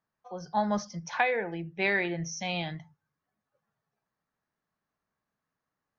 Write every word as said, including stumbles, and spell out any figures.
was almost entirely buried in sand.